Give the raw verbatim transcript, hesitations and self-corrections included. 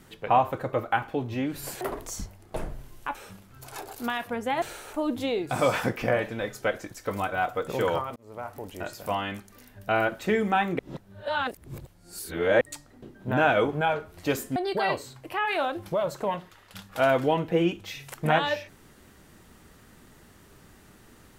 Half a cup of apple juice. My present apple juice. Oh, okay. I didn't expect it to come like that, but all sure. Kinds of apple juice. That's then. Fine. Uh, two mango. Uh, Sweet. No. no. No. Just. Can you go? Carry on. What else? Come on. Uh, one peach. No.